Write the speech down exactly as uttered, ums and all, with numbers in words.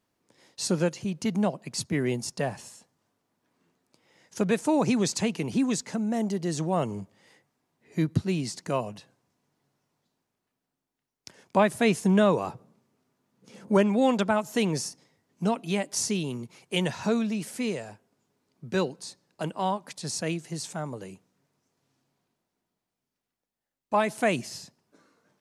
so that he did not experience death. For before he was taken, he was commended as one who pleased God. By faith, Noah, when warned about things not yet seen, in holy fear, built an ark to save his family. By faith,